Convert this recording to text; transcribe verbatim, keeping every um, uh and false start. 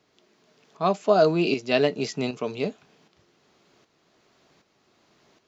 how far away is Jalan Isnin from here